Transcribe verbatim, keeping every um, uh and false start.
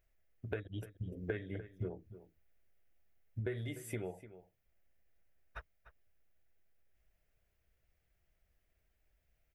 Bellissimo, bellissimo, bellissimo.